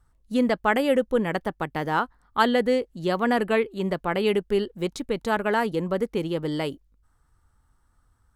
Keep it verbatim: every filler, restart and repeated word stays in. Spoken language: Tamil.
இந்தப் படையெடுப்பு நடத்தப்பட்டதா அல்லது யவனர்கள் இந்தப் படையெடுப்பில் வெற்றி பெற்றார்களா என்பது தெரியவில்லை.